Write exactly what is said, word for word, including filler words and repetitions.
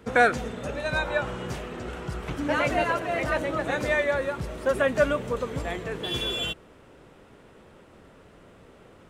centre look photo centre centre